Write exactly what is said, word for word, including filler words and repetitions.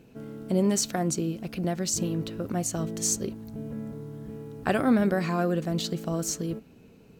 and in this frenzy, I could never seem to put myself to sleep. I don't remember how I would eventually fall asleep,